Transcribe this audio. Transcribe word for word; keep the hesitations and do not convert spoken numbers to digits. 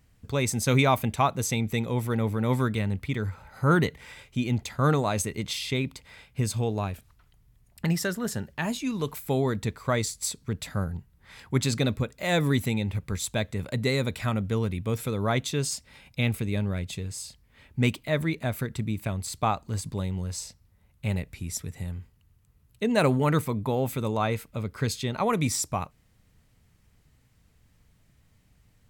place. And so he often taught the same thing over and over and over again. And Peter heard it. He internalized it. It shaped his whole life. And he says, listen, as you look forward to Christ's return, which is going to put everything into perspective, a day of accountability, both for the righteous and for the unrighteous, make every effort to be found spotless, blameless, and at peace with him. Isn't that a wonderful goal for the life of a Christian? I want to be spotless.